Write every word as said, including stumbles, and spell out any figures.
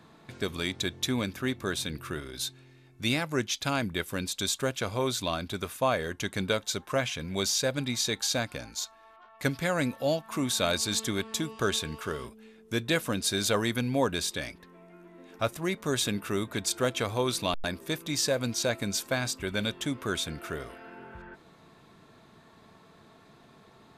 respectively to two and three person crews. The average time difference to stretch a hose line to the fire to conduct suppression was seventy-six seconds. Comparing all crew sizes to a two person crew, the differences are even more distinct. A three person crew could stretch a hose line fifty-seven seconds faster than a two person crew.